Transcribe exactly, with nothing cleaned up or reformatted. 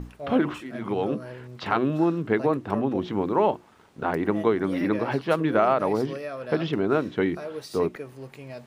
팔구일공 장문 백 원, 단문 오십 원으로 나 이런 거 이런 이런 거 할 줄 압니다라고 해주, 해주시면은 저희 또